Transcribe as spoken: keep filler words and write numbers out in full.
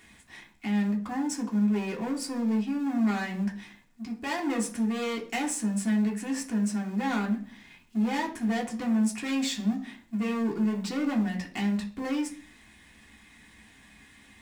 And consequently, also the human mind depends to the essence and existence on God, yet that demonstration, though legitimate and placed